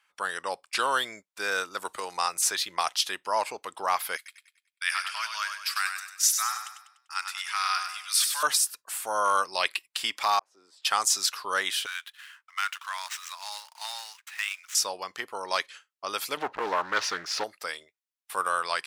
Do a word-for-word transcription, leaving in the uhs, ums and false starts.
bring it up. During the Liverpool-Man City match, they brought up a graphic. They had highlighted Trent in the stand, and he had he was first for like key passes, chances created, amount of crosses, all all things. So when people were like, well, if Liverpool are missing something for their like